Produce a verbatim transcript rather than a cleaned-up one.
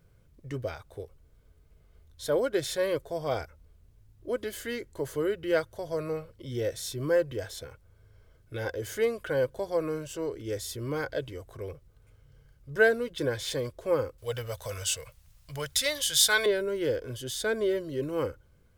dubaako. Sɛ wode hyɛn kɔ hɔ a, wode firi Koforidua kɔ hɔ no yɛ sima aduasa, na ɛfiri Nkran kɔ hɔ no nso yɛ sima aduokron. Brɛ no gyina hyɛn ko a wode bɛkɔ no so. Botin nsusaneɛ no yɛ nsusaneɛ mmienu a